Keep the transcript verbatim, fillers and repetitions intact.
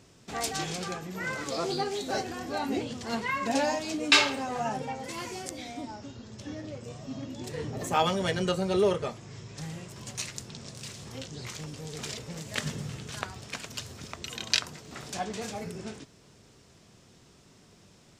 सावन के महीने में दर्शन कर लो और का